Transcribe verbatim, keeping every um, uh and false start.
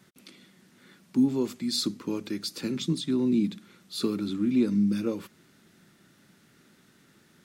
Both of these support the extensions you'll need, so it is really a matter of